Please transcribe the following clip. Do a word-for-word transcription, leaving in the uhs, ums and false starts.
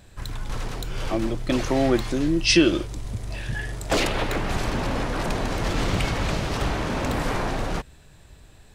I'm looking for adventure.